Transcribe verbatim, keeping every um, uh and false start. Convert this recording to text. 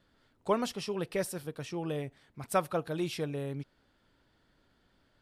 כל מה שקשור לכסף וקשור למצב כלכלי של...